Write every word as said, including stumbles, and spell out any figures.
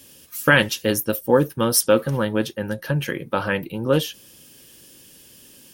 French is the fourth most spoken language in the country, behind English.